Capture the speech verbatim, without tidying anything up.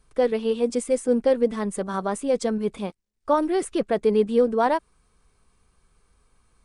कर रहे हैं, जिसे सुनकर विधानसभावासी अचंभित हैं। कांग्रेस के प्रतिनिधियों द्वारा